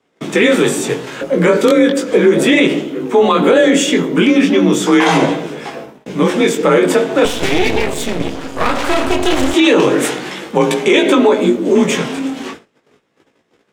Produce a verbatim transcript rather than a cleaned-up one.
Трезвости готовит людей, помогающих ближнему своему. Нужно исправить отношения в семье. А как это сделать? Вот этому и учат.